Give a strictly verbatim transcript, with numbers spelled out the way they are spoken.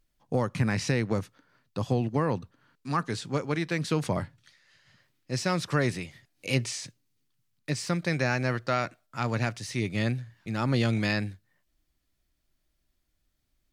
Or can I say with the whole world? Marcus, what, what do you think so far? It sounds crazy. It's it's something that I never thought I would have to see again. You know, I'm a young man.